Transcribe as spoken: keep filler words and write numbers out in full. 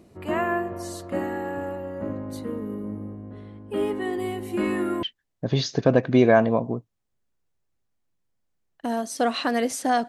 مفيش استفادة كبيرة يعني موجود. آه، الصراحة أنا لسه